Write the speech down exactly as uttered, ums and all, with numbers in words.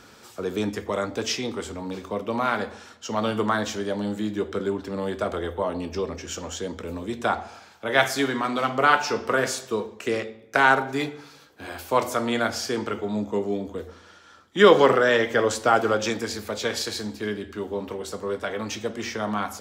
alle venti e quarantacinque se non mi ricordo male. Insomma, noi domani ci vediamo in video per le ultime novità, perché qua ogni giorno ci sono sempre novità. Ragazzi, io vi mando un abbraccio, presto che è tardi, eh, forza Milan sempre, comunque, ovunque. Io vorrei che allo stadio la gente si facesse sentire di più contro questa proprietà che non ci capisce una mazza.